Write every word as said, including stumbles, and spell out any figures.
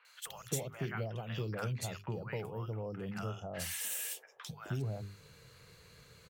stort del hver gang, du har lavet en karakterbog, ikke? Hvor Lundbæk har... Uha.